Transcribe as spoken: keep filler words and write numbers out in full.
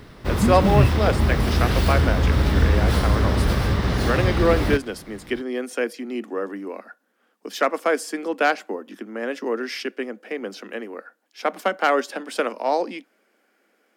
At Sell More with Less, thanks to Shopify Magic, your A I-powered all-star. Running a growing business means getting the insights you need wherever you are. With Shopify's single dashboard, you can manage orders, shipping, and payments from anywhere. Shopify powers ten percent of all e-